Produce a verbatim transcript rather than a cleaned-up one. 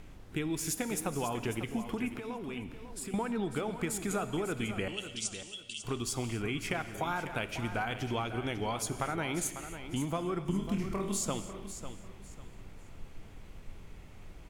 pelo Sistema Estadual de Agricultura e pela U E M. Simone Lugão, pesquisadora do I B E. A produção de leite é a quarta atividade do agronegócio paranaense em valor bruto de produção.